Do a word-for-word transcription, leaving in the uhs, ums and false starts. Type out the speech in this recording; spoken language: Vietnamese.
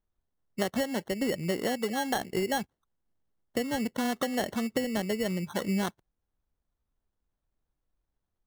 và thêm một cái điểm nữa đúng không bạn, ý là cái nền tảng công nghệ thông tin là bây giờ mình hội nhập